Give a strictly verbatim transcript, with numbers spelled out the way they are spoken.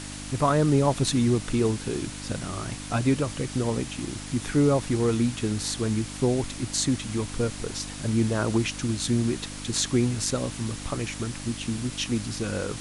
If I am the officer you appeal to, said I, I do not acknowledge you. You threw off your allegiance when you thought it suited your purpose, and you now wish to resume it to screen yourself from a punishment which you richly deserve.